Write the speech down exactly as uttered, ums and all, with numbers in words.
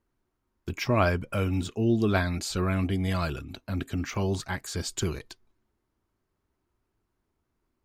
The tribe owns all the land surrounding the island and controls access to it.